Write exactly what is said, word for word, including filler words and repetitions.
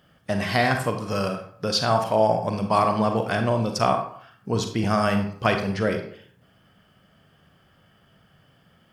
and half of the, the south hall on the bottom level and on the top was behind pipe and drape.